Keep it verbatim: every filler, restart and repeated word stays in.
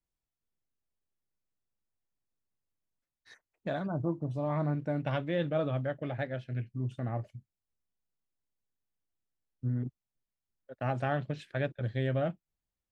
يعني انا هشوف بصراحه، انا انت انت هتبيع البلد وهتبيع كل حاجه عشان الفلوس، انا عارفه. مم. تعال تعال نخش في حاجات تاريخيه بقى.